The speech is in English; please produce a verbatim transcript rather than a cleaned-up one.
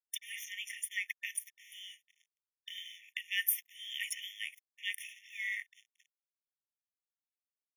to the city because like it's the cool, um, invincible. I didn't like my cohort.